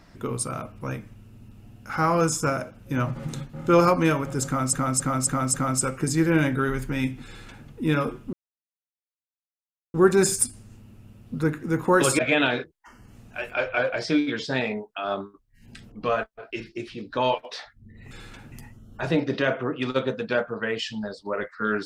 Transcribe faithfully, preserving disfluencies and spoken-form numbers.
goes up. Like, how is that, you know, Bill, help me out with this cons, cons, cons, cons, concept, because you didn't agree with me. You know, we're just, the the course. Well, again, I, I, I see what you're saying, um, but if, if you've got, I think the depri- you look at the deprivation as what occurs